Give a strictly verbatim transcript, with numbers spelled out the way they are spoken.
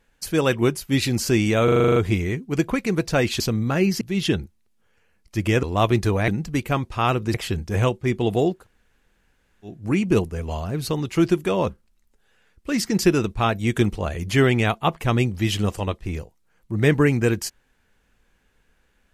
It's Phil Edwards, Vision C E O here, with a quick invitation to some amazing vision. Together, love into action to become part of this action to help people of all rebuild their lives on the truth of God. Please consider the part you can play during our upcoming Visionathon appeal, remembering that it's